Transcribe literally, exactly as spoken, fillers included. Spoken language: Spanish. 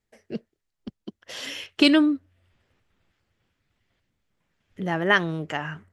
¿Qué num- La blanca.